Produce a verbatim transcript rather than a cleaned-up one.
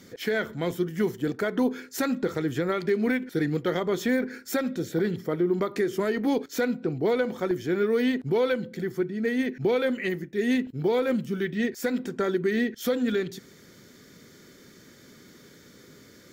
Cheikh Mansour Diouf jël kaddu sant xalif général des Mourides Serigne Mountakha Bachir sant Serigne Fallilou Mbacké Souhaïbou sant mboolem xalif généraux yi mboolem kilifa diine yi mboolem invité yi mboolem jullit yi sant talibé yi soññ leen ci